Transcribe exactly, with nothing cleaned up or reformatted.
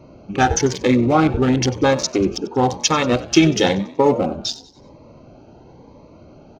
captures a wide range of landscapes across China's Xinjiang province.